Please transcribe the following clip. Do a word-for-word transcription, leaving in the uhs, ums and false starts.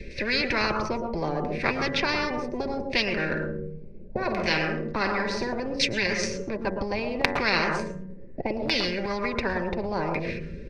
three drops of blood from the child's little finger. Rub them on your servant's wrists with a blade of grass, and he will return to life.